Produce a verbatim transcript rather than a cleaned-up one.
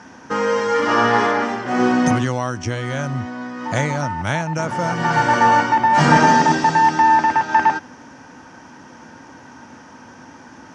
W R J N, A M and F M.